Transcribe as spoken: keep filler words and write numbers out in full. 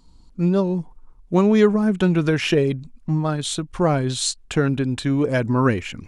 No. When we arrived under their shade, my surprise turned into admiration.